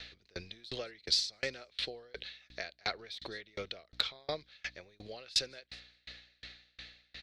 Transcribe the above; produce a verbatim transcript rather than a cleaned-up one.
the newsletter. You can sign up for it at at risk radio dot com, and we want to send that